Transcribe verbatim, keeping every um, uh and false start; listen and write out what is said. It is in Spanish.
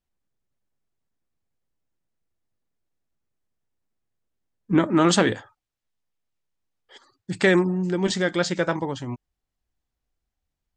No, no lo sabía. Es que de música clásica tampoco sé.